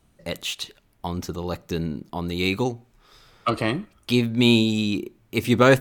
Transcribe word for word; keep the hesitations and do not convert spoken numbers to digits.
etched onto the lectern on the eagle. Okay. Give me, if you're both